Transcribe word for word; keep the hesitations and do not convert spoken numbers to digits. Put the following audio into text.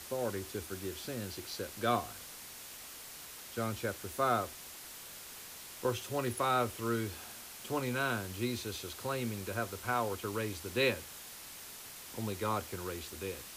authority to forgive sins except God. John chapter five, verse twenty-five through twenty-nine, Jesus is claiming to have the power to raise the dead. Only God can raise the dead.